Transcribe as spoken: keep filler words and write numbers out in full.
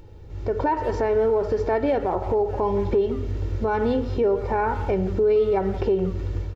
The class assignment was to study about Ho Kwon Ping, Bani Haykal and Baey Yam Keng.